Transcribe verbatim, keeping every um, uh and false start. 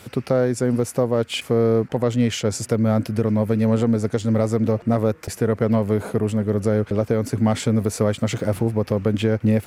tutaj zainwestować w poważniejsze systemy antydronowe. Nie możemy za każdym razem do nawet styropianowych różnego rodzaju latających maszyn wysyłać naszych F-ów, bo to będzie nieefektywne.